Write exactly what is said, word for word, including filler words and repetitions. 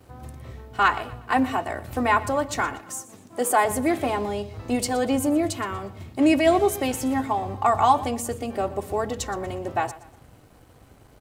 Hi, I'm Heather from Apt Electronics. The size of your family, the utilities in your town, and the available space in your home are all things to think of before determining the best